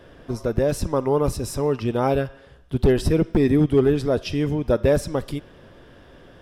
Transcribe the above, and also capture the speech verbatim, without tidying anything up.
da décima nona sessão ordinária do terceiro período legislativo da décima quinta